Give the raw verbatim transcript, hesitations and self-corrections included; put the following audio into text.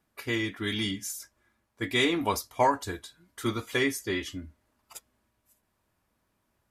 Arcade release, the game was ported to the PlayStation.